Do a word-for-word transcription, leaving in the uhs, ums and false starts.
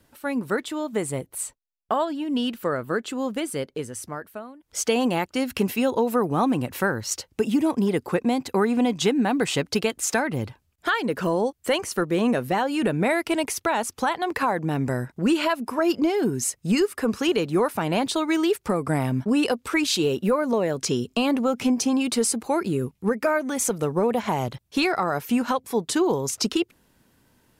Offering virtual visits. All you need for a virtual visit is a smartphone. Staying active can feel overwhelming at first, but you don't need equipment or even a gym membership to get started. Hi, Nicole. Thanks for being a valued American Express Platinum Card member. We have great news. You've completed your financial relief program. We appreciate your loyalty and will continue to support you, regardless of the road ahead. Here are a few helpful tools to keep